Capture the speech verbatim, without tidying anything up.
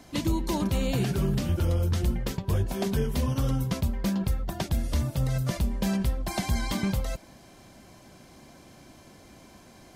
e do cordeiro. Cuidado, vai te devorar.